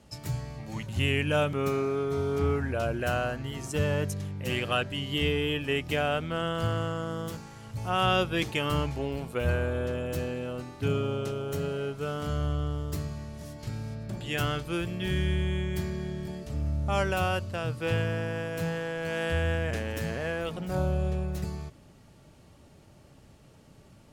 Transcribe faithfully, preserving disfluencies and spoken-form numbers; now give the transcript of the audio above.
Mouiller la meule à l'anisette et rhabiller les gamins avec un bon verre de vin. Bienvenue à la taverne.